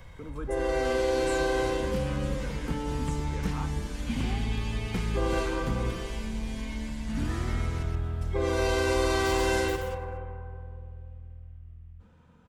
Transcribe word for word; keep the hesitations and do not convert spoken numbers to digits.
Eu não vou dizer que super rápido.